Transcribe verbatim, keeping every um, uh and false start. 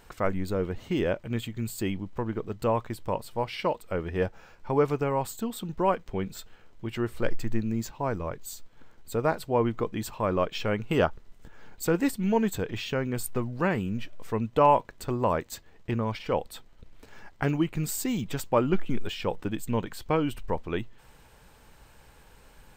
values over here, and as you can see we've probably got the darkest parts of our shot over here. However, there are still some bright points which are reflected in these highlights. So that's why we've got these highlights showing here. So this monitor is showing us the range from dark to light in our shot. And we can see just by looking at the shot that it's not exposed properly.